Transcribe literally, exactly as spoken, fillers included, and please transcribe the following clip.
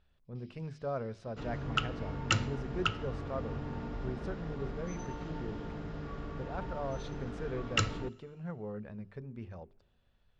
When the king's daughter saw Jack my Hedgehog, she was a good deal startled, for he certainly was very peculiar looking. But after all, she considered that she had given her word and it couldn't be helped.